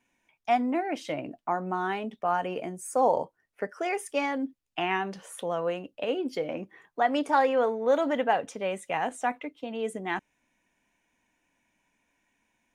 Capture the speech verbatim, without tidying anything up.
and nourishing our mind, body, and soul for clear skin and slowing aging. Let me tell you a little bit about today's guest. Doctor Kinney is a natural